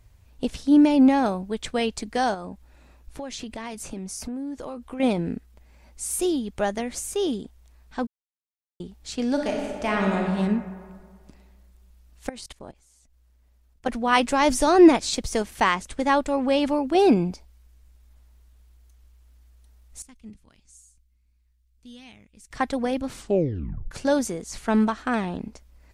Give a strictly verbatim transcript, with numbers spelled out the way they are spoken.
if he may know which way to go, for she guides him smooth or grim. See, brother, see, how she looketh down on him. First Voice. But why drives on that ship so fast, without or wave or wind? Second Voice. The air is cut away before, closes from behind.